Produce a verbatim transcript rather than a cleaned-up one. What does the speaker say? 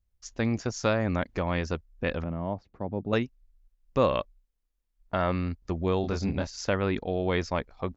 thing to say, and that guy is a bit of an arse, probably. But um, the world isn't necessarily always like hug